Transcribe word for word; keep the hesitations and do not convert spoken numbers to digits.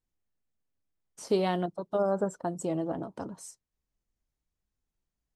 Sí, anoto todas las canciones, anótalas.